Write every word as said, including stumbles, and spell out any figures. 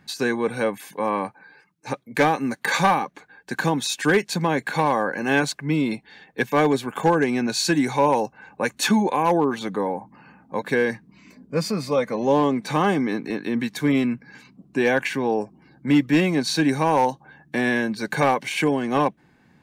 So they would have uh, gotten the cop to come straight to my car and ask me if I was recording in the city hall like two hours ago. Okay, this is like a long time in, in, in between the actual me being in city hall and the cops showing up